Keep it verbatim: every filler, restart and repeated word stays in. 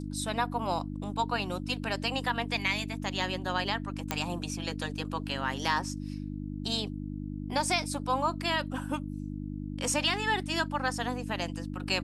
suena como un poco inútil, pero técnicamente nadie te estaría viendo bailar porque estarías invisible todo el tiempo que bailas. Y no sé, supongo que sería divertido por razones diferentes, porque